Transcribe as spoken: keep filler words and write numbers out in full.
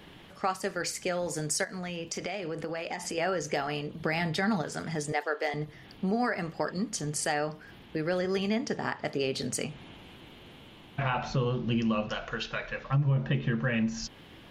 crossover skills, and certainly today with the way S E O is going, brand journalism has never been more important. And so we really lean into that at the agency. I absolutely love that perspective. I'm going to pick your brains